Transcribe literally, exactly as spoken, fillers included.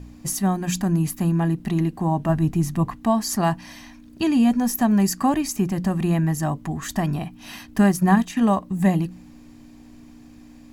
sve ono što niste imali priliku obaviti zbog posla ili jednostavno iskoristite to vrijeme za opuštanje. To je značilo veliko